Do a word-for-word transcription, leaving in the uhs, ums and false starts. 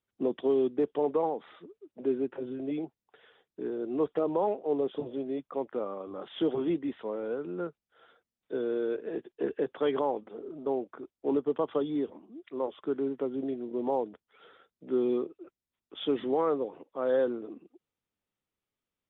notre dépendance des États-Unis, euh, notamment aux Nations Unies, quant à la survie d'Israël, euh, est, est, est très grande. Donc, on ne peut pas faillir lorsque les États-Unis nous demandent de se joindre à elle